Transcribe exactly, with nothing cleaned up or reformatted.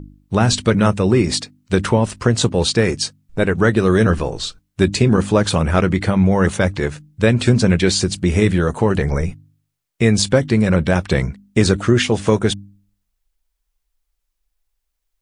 Last but not the least, the twelfth principle states that at regular intervals, the team reflects on how to become more effective, then tunes and adjusts its behavior accordingly. Inspecting and adapting is a crucial focus.